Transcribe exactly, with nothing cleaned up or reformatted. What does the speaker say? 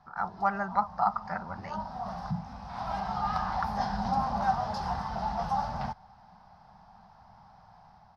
ولا البط اكتر ولا ايه؟